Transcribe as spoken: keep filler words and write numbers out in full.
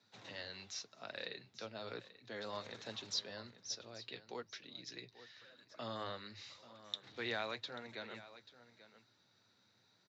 and I don't have a very long attention span, so I get bored pretty easy. Um, but yeah, I like to run and gun.